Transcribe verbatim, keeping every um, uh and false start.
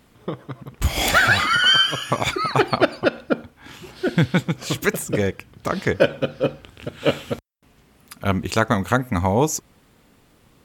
Spitzengag, danke. ähm, ich lag mal im Krankenhaus